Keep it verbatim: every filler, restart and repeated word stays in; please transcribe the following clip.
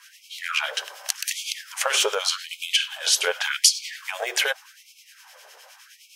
project. The first of those is thread types. You'll need thread